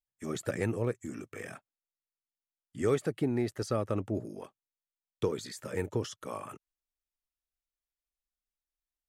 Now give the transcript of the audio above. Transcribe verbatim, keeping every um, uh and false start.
joista en ole ylpeä. Joistakin niistä saatan puhua, toisista en koskaan.